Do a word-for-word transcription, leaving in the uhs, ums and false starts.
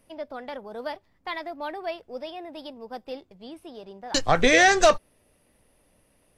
இந்த தொண்டர் ஒருவர் தனது மனுவை உதயநிதியின் முகத்தில் வீசி எறிந்தார்.